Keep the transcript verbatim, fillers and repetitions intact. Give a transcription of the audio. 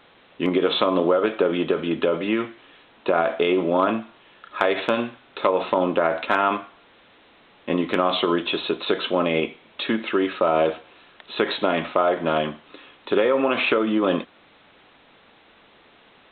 You can get us on the web at w w w dot a one dash telephone dot com, and you can also reach us at six one eight, two three five, six nine five nine. Today I want to show you an